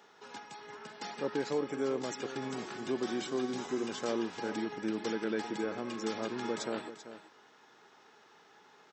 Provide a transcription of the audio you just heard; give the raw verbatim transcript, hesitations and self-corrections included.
په پېښور کې د ماسپښین دوه بجې شو. اوریدونکو د مشال راډیو په دې یو بله ګلۍ کې بیا هم زه هارون بچا